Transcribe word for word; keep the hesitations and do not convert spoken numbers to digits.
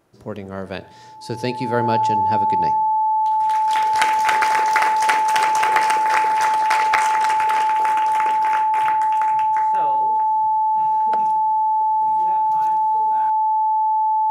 supporting our event. So thank you very much and have a good night.